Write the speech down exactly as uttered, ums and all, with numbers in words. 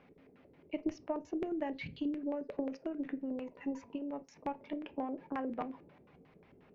It is possible that he was also given Nathan's King of Scotland on Alba.